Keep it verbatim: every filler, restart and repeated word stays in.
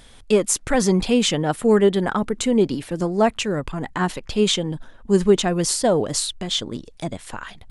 Its presentation afforded an opportunity for the lecture upon affectation with which I was so especially edified.